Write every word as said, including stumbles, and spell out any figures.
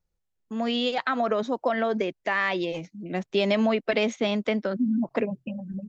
muy amoroso con los detalles, las tiene muy presente, entonces no creo que...